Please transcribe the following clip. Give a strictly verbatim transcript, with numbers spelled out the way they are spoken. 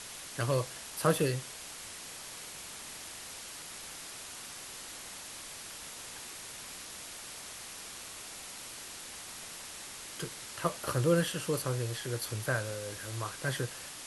然后曹雪。 他很多人是说曹雪芹是个存在的人嘛，但是